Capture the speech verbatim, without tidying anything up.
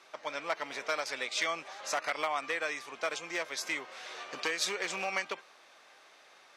Poner la camiseta de la selección, sacar la bandera, disfrutar, es un día festivo. Entonces es un momento